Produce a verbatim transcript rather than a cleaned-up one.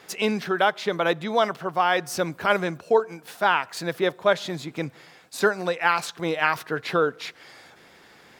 introduction, but I do want to provide some kind of important facts. And if you have questions, you can certainly ask me after church.